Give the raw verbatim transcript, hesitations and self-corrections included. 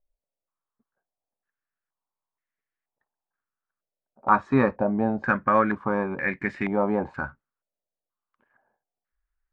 Así es, también Sampaoli fue el, el que siguió a Bielsa.